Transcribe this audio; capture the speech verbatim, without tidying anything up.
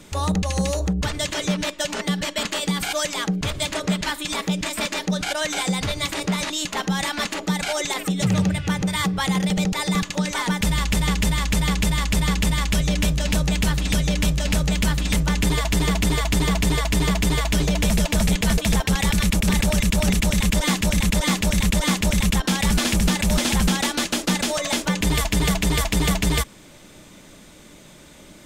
Popo, cuando yo le meto en una bebé queda sola. Este doble paso y la gente se descontrola. Las nenas están listas para machucar bolas y los hombres para atrás para reventar la cola. Pa' atrás, tras, tras, tras, tras, tras, tras. Yo le meto doble paso y yo le meto doble paso y le pa' atrás, tras, tras, tras, tras, tras, tras. Yo le meto doble paso y la para machucar bol, bol, bola, tras, bola, tras, bola, tras, bola, la para machucar bola, la para machucar bola, pa' atrás, tras, tras, tras, tras.